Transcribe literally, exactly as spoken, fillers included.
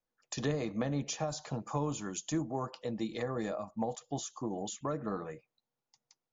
Today, many chess composers do work in the area of multiple schools regularly.